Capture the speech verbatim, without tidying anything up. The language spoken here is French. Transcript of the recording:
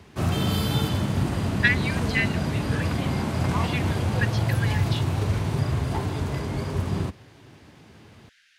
Aliou Diallo est marié. Jules Petit Oriage.